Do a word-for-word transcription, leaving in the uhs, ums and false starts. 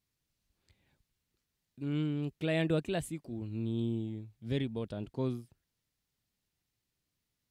Mm, client wa kila siku ni very important cause